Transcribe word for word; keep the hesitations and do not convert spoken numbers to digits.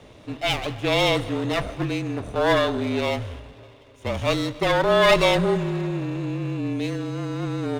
أعجاز نخل خاوية فهل ترى لهم من